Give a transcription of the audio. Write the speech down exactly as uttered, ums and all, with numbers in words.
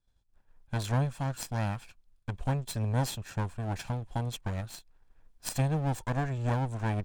As Running Fox laughed and pointed to the medicine trophy which hung upon his breast, Standing Wolf uttered a yell of rage